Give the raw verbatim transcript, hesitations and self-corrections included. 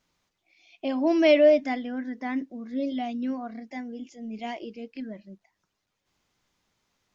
Egun bero eta lehorretan, urrin laino horretan biltzen dira ireki berritan.